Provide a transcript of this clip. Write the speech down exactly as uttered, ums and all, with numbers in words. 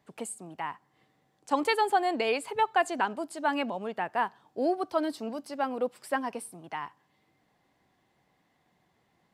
좋겠습니다. 정체전선은 내일 새벽까지 남부지방에 머물다가 오후부터는 중부지방으로 북상하겠습니다.